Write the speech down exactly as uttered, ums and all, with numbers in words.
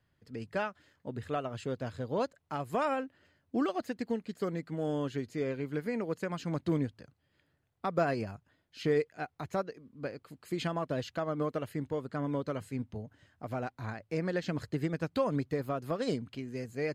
בעיקר, או בכלל הרשויות האחרות, אבל הוא לא רוצה תיקון קיצוני כמו שהציע יריב לוין, הוא רוצה משהו מתון יותר. הבעיה, שהצד, כפי שאמרת, יש כמה מאות אלפים פה וכמה מאות אלפים פה, אבל הם אלה שמכתיבים את הטון מטבע הדברים, כי זה, זה